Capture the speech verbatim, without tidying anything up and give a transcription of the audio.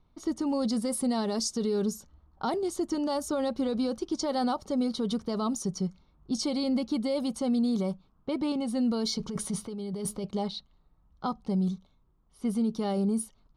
Sütü mucizesini araştırıyoruz. Anne sütünden sonra probiyotik içeren Aptamil Çocuk Devam Sütü, içeriğindeki D vitaminiyle bebeğinizin bağışıklık sistemini destekler. Aptamil, sizin hikayeniz,